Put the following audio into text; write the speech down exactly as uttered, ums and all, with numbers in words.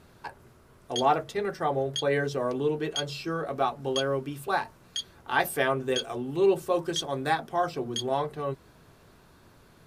A lot of tenor trombone players are a little bit unsure about Bolero B flat. I found that a little focus on that partial with long tone